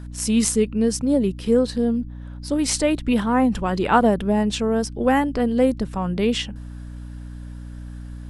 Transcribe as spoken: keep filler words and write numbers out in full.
Seasickness nearly killed him, so he stayed behind while the other adventurers went and laid the foundation.